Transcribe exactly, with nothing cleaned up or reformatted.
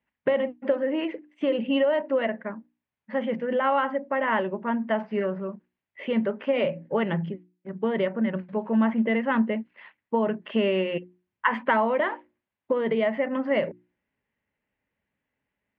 Pero entonces, si, si el giro de tuerca, o sea, si esto es la base para algo fantasioso, siento que, bueno, aquí se podría poner un poco más interesante, porque hasta ahora podría ser, no sé,